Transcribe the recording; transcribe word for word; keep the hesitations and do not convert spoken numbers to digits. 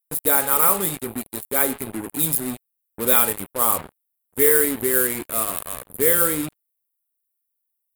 this guy, not only you can beat this guy, you can do it easily without any problem. Very, very, uh, uh, very